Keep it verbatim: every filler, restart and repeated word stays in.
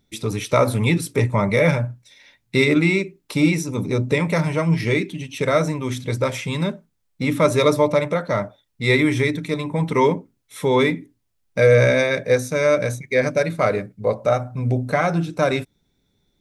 os Estados Unidos percam a guerra, ele quis, eu tenho que arranjar um jeito de tirar as indústrias da China e fazê-las voltarem para cá. E aí o jeito que ele encontrou foi é, essa, essa guerra tarifária, botar um bocado de tarifa